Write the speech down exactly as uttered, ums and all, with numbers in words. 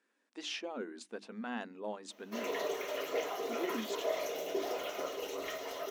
This shows that a man lies beneath. The woman's